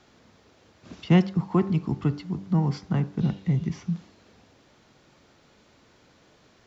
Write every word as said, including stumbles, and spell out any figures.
Пять охотников против одного снайпера Эдисона.